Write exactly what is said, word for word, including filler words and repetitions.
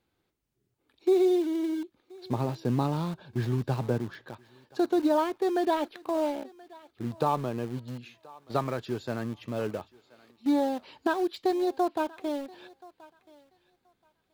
Smála se malá, žlutá beruška. Co to děláte, medáčkové? Lítáme, nevidíš? Zamračil se na ní Čmelda. Je, naučte mě to také.